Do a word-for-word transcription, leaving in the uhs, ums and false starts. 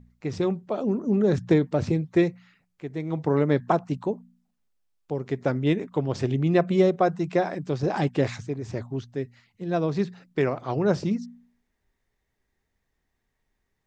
que sea un, un, un este, paciente que tenga un problema hepático, porque también como se elimina vía hepática, entonces hay que hacer ese ajuste en la dosis, pero aún así